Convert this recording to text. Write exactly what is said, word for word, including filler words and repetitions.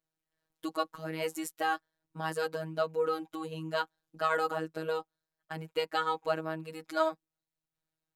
तुका खरेंच दिसता म्हाजो धंदो बुडोवन तूं हिंगा गाडो घालतलो आनी तेका हांव परवानगी दितलों?